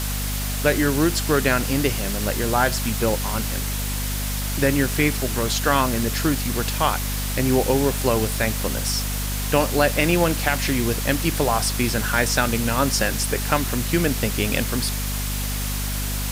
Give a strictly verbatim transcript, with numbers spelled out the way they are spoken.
Let your roots grow down into him and let your lives be built on him. Then your faith will grow strong in the truth you were taught, and you will overflow with thankfulness. Don't let anyone capture you with empty philosophies and high-sounding nonsense that come from human thinking and from